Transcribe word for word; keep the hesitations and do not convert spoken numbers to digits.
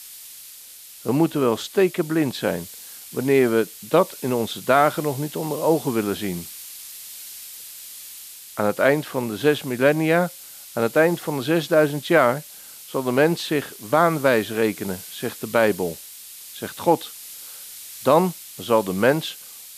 We moeten wel stekenblind zijn wanneer we dat in onze dagen nog niet onder ogen willen zien. Aan het eind van de zes millennia, aan het eind van de zesduizend jaar, zal de mens zich waanwijs rekenen, zegt de Bijbel, zegt God. Dan zal de mens